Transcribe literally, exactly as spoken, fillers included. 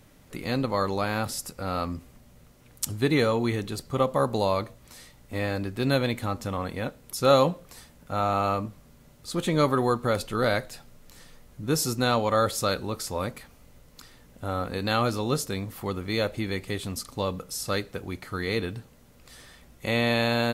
At the end of our last um, video, we had just put up our blog, and it didn't have any content on it yet. So, um, switching over to WordPress Direct, this is now what our site looks like. Uh, it now has a listing for the V I P Vacations Club site that we created. And